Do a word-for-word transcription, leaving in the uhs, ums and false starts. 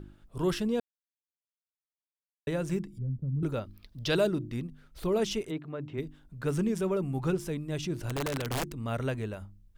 रोशनिया बयाझिद यांचा मुलगा जलालुद्दीन सोळाशे एक मध्ये गझनीजवळ मुघल सैन्याशी झालेल्या लढाईत मारला गेला.